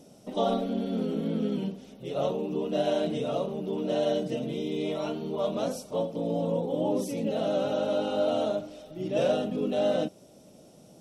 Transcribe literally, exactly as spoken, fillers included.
لأرضنا لأرضنا جميعا ومسقط رؤوسنا بلادنا